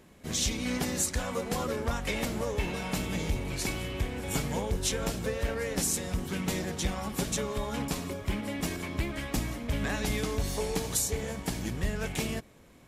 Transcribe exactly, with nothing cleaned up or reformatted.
She discovered what a rock and roll means. The Mozart Berry simply made her jump for joy. Now your folks said you never can.